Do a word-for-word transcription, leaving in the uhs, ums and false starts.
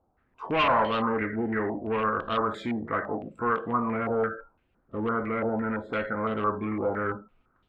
twelve, I made a video where I received like a, for one letter, a red letter, and then a second letter, a blue letter.